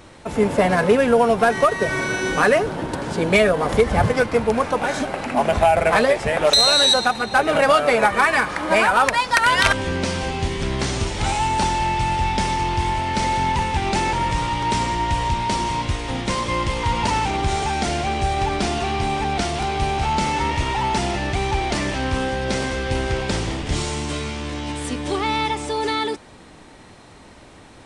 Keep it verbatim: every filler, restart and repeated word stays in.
Paciencia en arriba y luego nos da el corte, ¿vale? Sin miedo, paciencia, ha perdido el tiempo muerto para eso. Vamos a mejorar los rebotes, ¿vale? ¿eh? Los solamente está faltando el rebote y las ganas. Venga, vamos. Venga, vamos.